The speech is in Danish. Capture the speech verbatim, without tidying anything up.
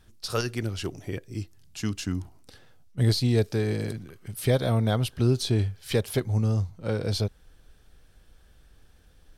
tredje generation her i tyve tyve. Man kan sige, at øh, Fiat er jo nærmest blevet til Fiat fem hundrede. Øh, altså